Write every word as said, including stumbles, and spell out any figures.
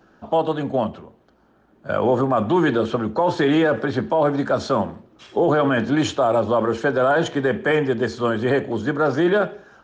A pauta do encontro. É, houve uma dúvida sobre qual seria a principal reivindicação, ou realmente listar as obras federais que dependem de decisões de recursos de Brasília,